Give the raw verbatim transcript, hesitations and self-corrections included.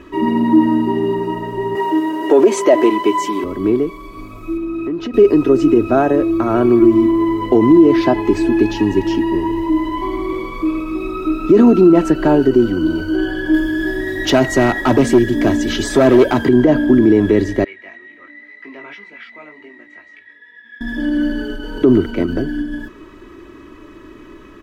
Povestea peripețiilor mele începe într-o zi de vară a anului o mie șapte sute cincizeci și unu. Era o dimineață caldă de iunie. Ceața abia se ridicase și soarele aprindea culmile înverzite ale dealurilor, când am ajuns la școala unde învățasem. Domnul Campbell